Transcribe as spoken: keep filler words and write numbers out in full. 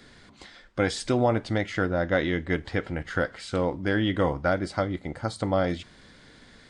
But I still wanted to make sure that I got you a good tip and a trick. So there you go. That is how you can customize